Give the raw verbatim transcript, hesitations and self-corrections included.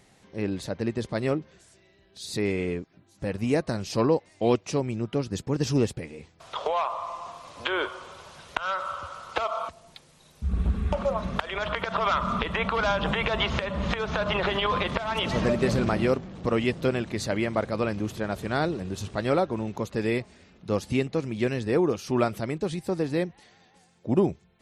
el satélite español, se perdía tan solo ocho minutos después de su despegue. tres, dos, uno, top. Allumage P ochenta et décollage Vega diecisiete, Ceosat, Ingenio et Taranis. El satélite es el mayor proyecto en el que se había embarcado la industria nacional, la industria española, con un coste de doscientos millones de euros. Su lanzamiento se hizo desde Kourou,